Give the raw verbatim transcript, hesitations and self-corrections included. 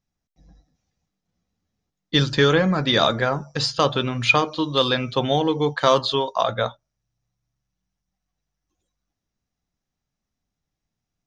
Il teorema di Haga è stato enunciato dall'entomologo Kazuo Haga.